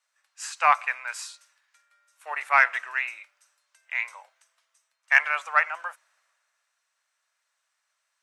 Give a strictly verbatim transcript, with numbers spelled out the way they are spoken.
stuck in this forty-five degree angle. And it has the right number of